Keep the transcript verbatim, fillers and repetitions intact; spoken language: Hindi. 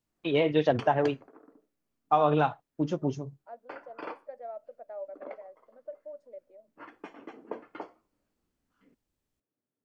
ये जो चलता है वही। अब अगला पूछो पूछो। अगला चलो, इसका जवाब तो पता होगा मेरे ख्याल से, मैं पर पूछ लेती हूँ।